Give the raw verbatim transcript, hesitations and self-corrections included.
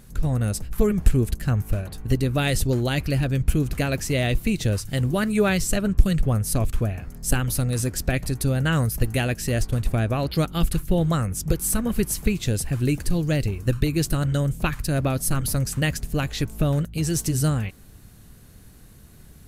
corners for improved comfort. The device will likely have improved Galaxy A I features and One U I seven point one software. Samsung is expected to announce the Galaxy S twenty-five Ultra after four months, but some of its features have leaked already. The biggest unknown factor about Samsung's next flagship phone is its design.